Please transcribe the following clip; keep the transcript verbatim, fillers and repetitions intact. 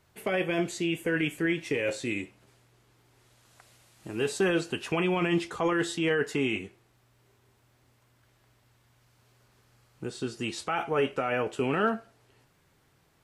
five M C thirty-three chassis. And this is the twenty-one inch color C R T. This is the spotlight dial tuner.